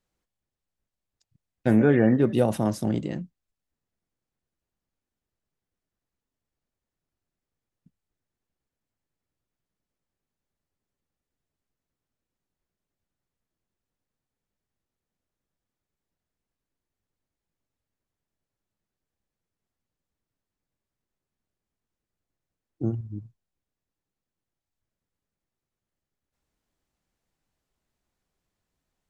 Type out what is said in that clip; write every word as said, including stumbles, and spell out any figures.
整个人就比较放松一点。嗯，